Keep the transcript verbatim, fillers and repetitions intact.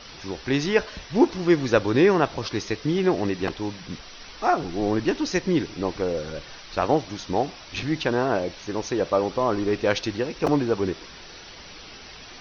toujours plaisir. Vous pouvez vous abonner, on approche les sept mille, on est bientôt... Ah, on est bientôt sept mille, donc euh, ça avance doucement. J'ai vu qu'il y en a un euh, qui s'est lancé il n'y a pas longtemps, lui il a été acheté directement des abonnés.